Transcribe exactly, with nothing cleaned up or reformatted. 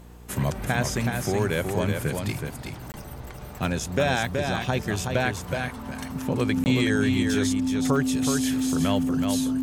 from a passing Ford F one fifty. On his back is a hiker's backpack full of the gear he just purchased for Melbourne.